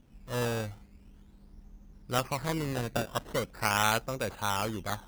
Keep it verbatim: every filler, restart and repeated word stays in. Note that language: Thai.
เออแล้วเขาให้มึงยังไปอัปโหลดคลาสตั้งแต่เช้าอยู่ปะ